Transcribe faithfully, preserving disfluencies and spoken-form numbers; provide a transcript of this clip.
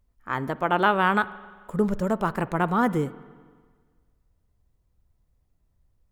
அந்த படம்லாம் வேணாம். குடும்பத்தோட பார்க்குற படமா அது?